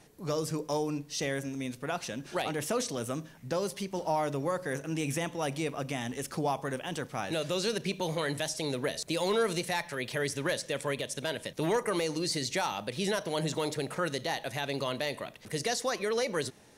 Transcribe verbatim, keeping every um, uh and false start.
those who own shares in the means of production. Right. Under socialism, those people are the workers, and the example I give, again, is cooperative enterprise. No, those are the people who are investing the risk. The owner of the factory carries the risk, therefore he gets the benefit. The worker may lose his job, but he's not the one who's going to incur the debt of having gone bankrupt. Because guess what? Your labor is